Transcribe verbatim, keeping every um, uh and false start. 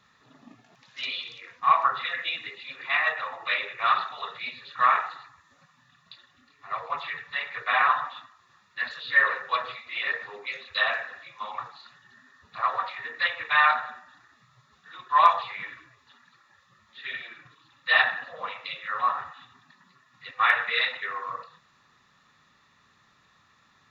the opportunity that you had to obey the gospel of Jesus Christ. I don't want you to think about necessarily what you did. We'll get to that in a few moments. But I want you to think about who brought you to that point in your life. It might have been your